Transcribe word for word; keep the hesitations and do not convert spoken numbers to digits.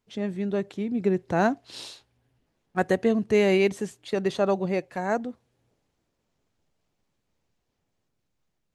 Tinha vindo aqui me gritar. Até perguntei a ele se tinha deixado algum recado.